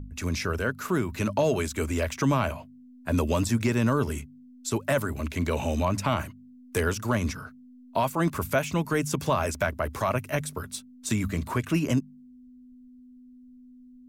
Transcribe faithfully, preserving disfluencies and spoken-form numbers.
to ensure their crew can always go the extra mile, and the ones who get in early so everyone can go home on time. There's Grainger, offering professional-grade supplies backed by product experts so you can quickly and